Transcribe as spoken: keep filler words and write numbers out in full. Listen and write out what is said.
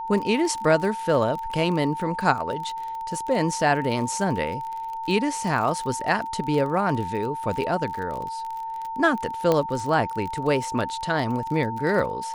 When Edith's brother Philip came in from college to spend Saturday and Sunday, Edith's house was apt to be a rendezvous for the other girls. Not that Philip was likely to waste much time with mere girls.